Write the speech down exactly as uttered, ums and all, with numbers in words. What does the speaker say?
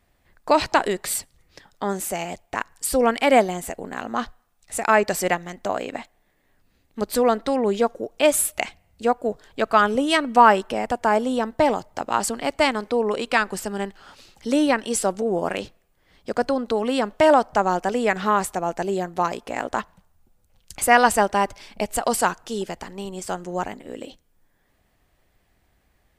Kohta yksi on se, että sulla on edelleen se unelma, se aito sydämen toive, mutta sulla on tullut joku este, joku, joka on liian vaikeaa tai liian pelottavaa. Sun eteen on tullut ikään kuin semmoinen liian iso vuori, joka tuntuu liian pelottavalta, liian haastavalta, liian vaikealta. Sellaiselta, että et sä osaa kiivetä niin ison vuoren yli.